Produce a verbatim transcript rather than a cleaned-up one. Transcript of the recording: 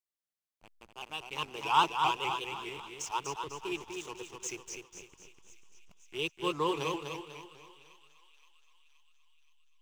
कि हम निजात पाने के लिए इंसानों को तीन चीजों में तकसीम करते हैं। एक वो लोग हैं